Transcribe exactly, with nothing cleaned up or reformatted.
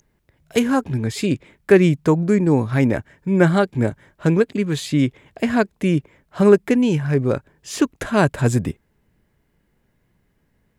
ꯑꯩꯍꯥꯛꯅ ꯉꯁꯤ ꯀꯔꯤ ꯇꯧꯗꯣꯏꯅꯣ ꯍꯥꯏꯅ ꯅꯍꯥꯛꯅ ꯍꯪꯂꯛꯂꯤꯕꯁꯤ ꯑꯩꯍꯥꯛꯇꯤ ꯍꯪꯂꯛꯀꯅꯤ ꯍꯥꯏꯕ ꯁꯨꯛꯊꯥ-ꯊꯥꯖꯗꯦ ꯫